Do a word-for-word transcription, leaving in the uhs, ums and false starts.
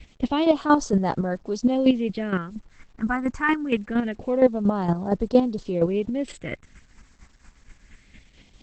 To find a house in that murk was no easy job, and by the time we had gone a quarter of a mile I began to fear we had missed it.